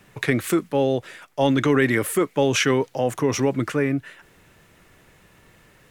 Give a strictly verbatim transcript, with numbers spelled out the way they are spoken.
Talking football on the Go Radio Football Show. Of course, Rob McLean